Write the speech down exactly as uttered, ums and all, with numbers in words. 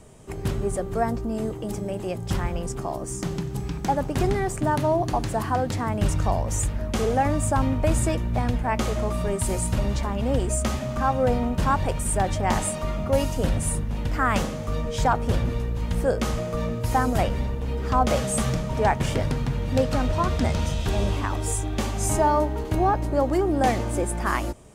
is a brand new intermediate Chinese course. At the beginner's level of the Hello Chinese course, we learn some basic and practical phrases in Chinese, covering topics such as greetings, time, shopping, food, family, hobbies, direction, make an appointment, and house. So, what will we learn this time?